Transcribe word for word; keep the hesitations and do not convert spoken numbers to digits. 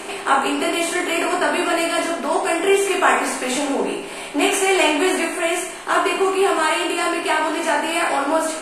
अब international trade वो तभी बनेगा जब दो कंट्रीज की पार्टिसिपेशन होगी। नेक्स्ट है लैंग्वेज डिफरेंस। अब देखो कि हमारे इंडिया में क्या बोली जाती है, ऑलमोस्ट